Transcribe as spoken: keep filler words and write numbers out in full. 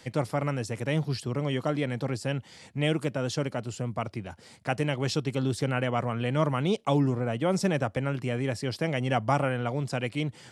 Etor Fernandezek eta injustu urrengo jokaldian etorri zen neurketa desorekatu zuen partida. Katenak besotik heldu zion area barruan Lenormani, aulurrera joan zen eta penaltia adirazi ostean gainera Barraren laguntzarekin